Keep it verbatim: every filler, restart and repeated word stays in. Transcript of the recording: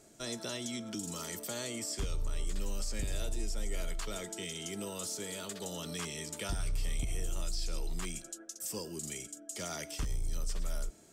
Same thing you do, man. Find yourself, man. You know what I'm saying? I just ain't got to clock in. You know what I'm saying? I'm going in. It's God King. Hit her show me. Fuck with me. God King. You know what I'm talking about?